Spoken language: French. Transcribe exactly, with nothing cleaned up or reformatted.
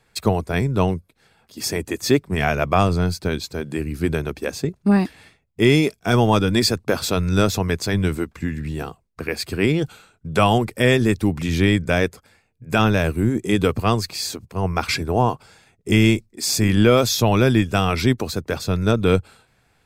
psychontine, donc qui est synthétique, mais à la base, hein, c'est, un, c'est un dérivé d'un opiacé. Ouais. Et à un moment donné, cette personne-là, son médecin ne veut plus lui en prescrire, donc elle est obligée d'être dans la rue et de prendre ce qui se prend au marché noir. Et c'est là, sont là les dangers pour cette personne-là de